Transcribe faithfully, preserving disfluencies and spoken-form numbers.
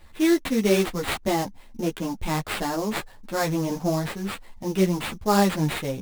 Here two days were spent making pack saddles, driving in horses, and getting supplies in shape.